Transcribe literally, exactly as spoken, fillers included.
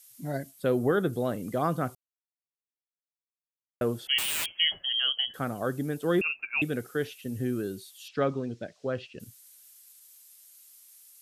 Right. So we're to blame. God's not those kind of arguments, or even, even a Christian who is struggling with that question.